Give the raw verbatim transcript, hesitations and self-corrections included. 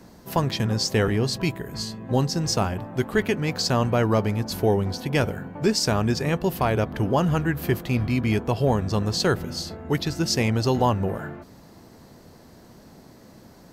function as stereo speakers. Once inside, the Cricket makes sound by rubbing its forewings together. This sound is amplified up to one hundred fifteen decibels at the horns on the surface, which is the same as a lawnmower.